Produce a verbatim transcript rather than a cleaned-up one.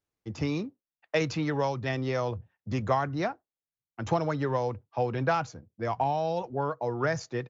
eighteen, eighteen-year-old Danielle DeGardia, and twenty-one-year-old Holden Dotson. They all were arrested